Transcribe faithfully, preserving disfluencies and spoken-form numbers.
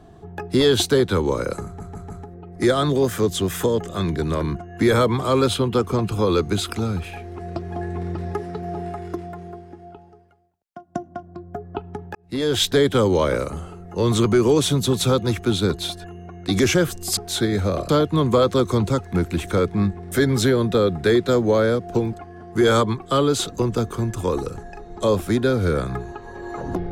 Hier ist DataWire. Ihr Anruf wird sofort angenommen. Wir haben alles unter Kontrolle. Bis gleich. Hier ist DataWire. Unsere Büros sind zurzeit nicht besetzt. Die Geschäfts-C H-Zeiten und weitere Kontaktmöglichkeiten finden Sie unter datawire punkt com. Wir haben alles unter Kontrolle. Auf Wiederhören.